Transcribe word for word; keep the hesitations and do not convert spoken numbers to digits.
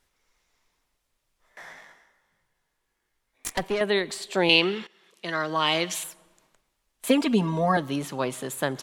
At the other extreme in our lives, seem to be more of these voices sometimes.